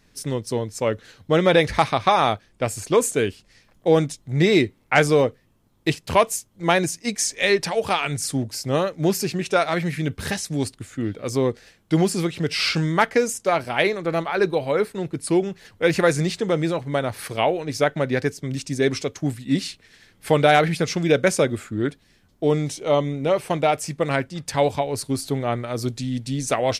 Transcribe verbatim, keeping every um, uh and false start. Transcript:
und so ein Zeug. Und man immer denkt, hahaha, das ist lustig. Und nee, also ich trotz meines X L-Taucheranzugs, ne, musste ich mich da, habe ich mich wie eine Presswurst gefühlt. Also du musstest wirklich mit Schmackes da rein und dann haben alle geholfen und gezogen. Und ehrlicherweise nicht nur bei mir, sondern auch bei meiner Frau. Und ich sag mal, die hat jetzt nicht dieselbe Statur wie ich. Von daher habe ich mich dann schon wieder besser gefühlt. Und ähm, ne, von da zieht man halt die Taucherausrüstung an, also die, die Sauerstoff